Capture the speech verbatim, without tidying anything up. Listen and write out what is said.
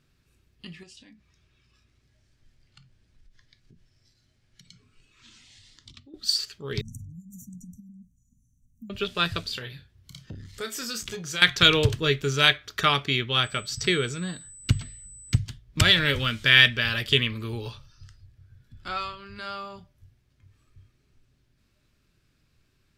Interesting. Oops, three. Just Black Ops three. This is just the exact title, like the exact copy of Black Ops two, isn't it? My internet went bad, bad. I can't even Google. Oh no.